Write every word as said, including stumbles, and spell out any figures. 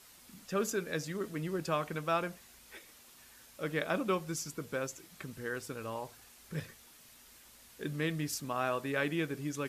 Tosin, as you were, when you were talking about him, okay, I don't know if this is the best comparison at all, but it made me smile. The idea that he's like